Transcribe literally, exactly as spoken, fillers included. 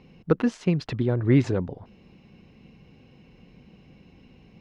But this seems to be unreasonable.